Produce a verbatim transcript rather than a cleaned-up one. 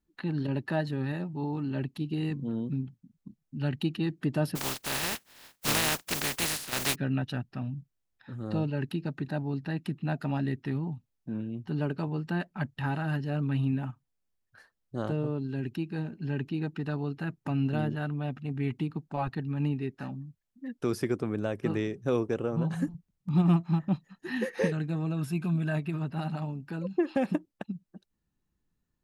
कि लड़का जो है वो लड़की के हम्म। लड़की के पिता से बोलता है, मैं आपकी बेटी से शादी करना चाहता हूँ। तो हाँ। लड़की का पिता बोलता है, कितना कमा लेते हो? हम्म। तो लड़का बोलता है, अट्ठारह हजार महीना। हाँ। तो लड़की का लड़की का पिता बोलता है, पंद्रह हम्म। हजार मैं अपनी बेटी को पॉकेट मनी देता हूँ। तो उसी को तो मिला के तो दे वो कर रहा हूँ ना। लड़का बोला, उसी को मिला के बता रहा हूँ अंकल।